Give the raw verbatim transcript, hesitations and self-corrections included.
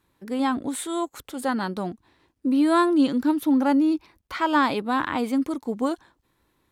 बागै आं उसु खुथु जाना दं। बियो आंनि ओंखाम संग्रानि थाला एबा आइजेंफोरखौबो